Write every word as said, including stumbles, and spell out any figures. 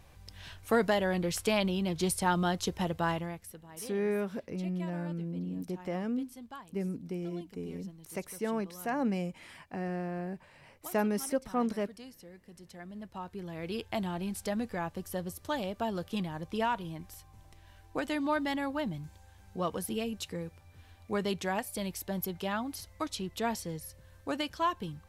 For a better understanding of just how much a petabyte or exabyte sur une, euh, des thèmes, des, des, des sections et tout ça, mais euh, ça me surprendrait. The producer could determine the popularity and audience demographics of his play by looking out at the audience. Were there more men or women? What was the age group? Were they dressed in expensive gowns or cheap dresses? Were they clapping